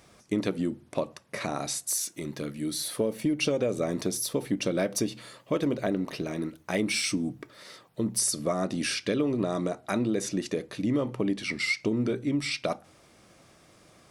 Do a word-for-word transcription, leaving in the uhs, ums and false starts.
Interview-Podcasts, Interviews for Future, der Scientists for Future Leipzig, heute mit einem kleinen Einschub. Und zwar die Stellungnahme anlässlich der klimapolitischen Stunde im Stadt.